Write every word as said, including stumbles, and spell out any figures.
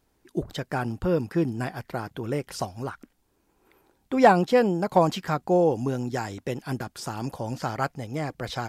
อุกชะกันเพิ่มขึ้นในอัตราตัวเลขสองหลักตัวอย่างเช่นนครชิคาโกเมืองใหญ่เป็นอันดับสามของสหรัฐในแง่ประชา